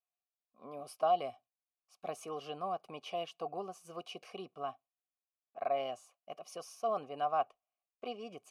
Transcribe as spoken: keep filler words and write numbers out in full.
«Не устали?» — спросил жену, отмечая, что голос звучит хрипло. «Рэс, это все сон виноват. Привидится.